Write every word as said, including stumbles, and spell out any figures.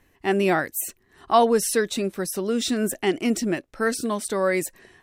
and the arts, always searching for solutions and intimate personal stories